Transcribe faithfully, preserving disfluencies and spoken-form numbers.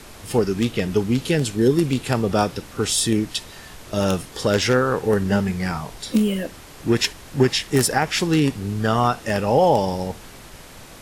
for the weekend. The weekends really become about the pursuit of pleasure or numbing out. Yeah. Which which is actually not at all